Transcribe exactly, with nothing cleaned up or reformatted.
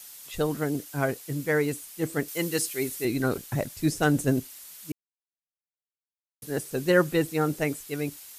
children are in various different industries. You know, I have two sons in the business, so they're busy on Thanksgiving.